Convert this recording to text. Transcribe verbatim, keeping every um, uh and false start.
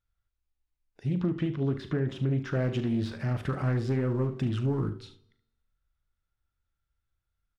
The Hebrew people experienced many tragedies after Isaiah wrote these words.